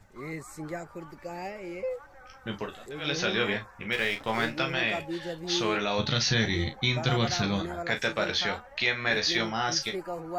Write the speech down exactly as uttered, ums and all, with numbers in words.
ये सिंगा खुर्द का है ये. Lo importante es que le salió bien. Y mira, y coméntame sobre la otra serie, Inter Barcelona. ¿Qué te pareció? ¿Quién mereció más? ¿Quién...